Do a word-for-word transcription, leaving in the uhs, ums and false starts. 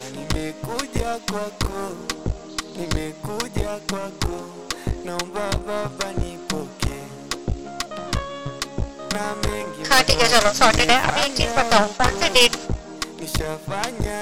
Nimekuja kwako, nimekuja kwako, naomba Baba nipokee. हाँ ठीक है चलो सॉर्टेड है। अभी एक चीज बताऊँ कौन से डेट